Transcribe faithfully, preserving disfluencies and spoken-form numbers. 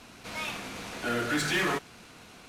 Christine